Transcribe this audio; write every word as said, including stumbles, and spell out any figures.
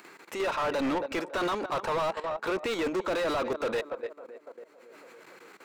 ಭಕ್ತಿಯ ಹಾಡನ್ನು ಕೀರ್ತನಂ ಅಥವಾ ಕೃತಿ ಎಂದು ಕರೆಯಲಾಗುತ್ತದೆ.